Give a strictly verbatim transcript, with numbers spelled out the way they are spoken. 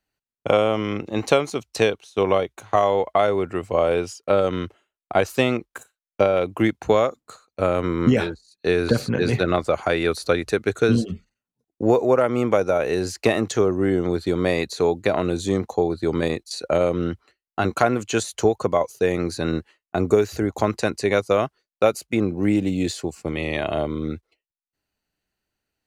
Um, in terms of tips or like how I would revise, um, I think uh, group work um, Yeah, is is is definitely. another high yield study tip because Mm. what what I mean by that is get into a room with your mates or get on a Zoom call with your mates um, and kind of just talk about things and and go through content together. That's been really useful for me. Um,